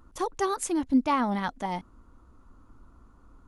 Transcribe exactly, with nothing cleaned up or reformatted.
Stop dancing up and down out there.